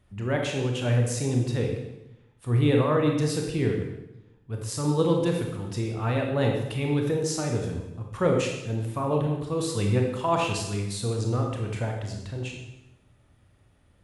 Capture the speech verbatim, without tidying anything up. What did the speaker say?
direction which I had seen him take, for he had already disappeared. With some little difficulty, I at length came within sight of him, approached, and followed him closely, yet cautiously, so as not to attract his attention.